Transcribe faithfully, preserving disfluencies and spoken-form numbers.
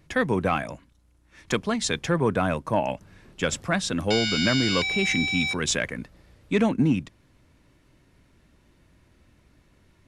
Turbodial. To place a turbodial call, just press and hold the memory location key for a second. You don't need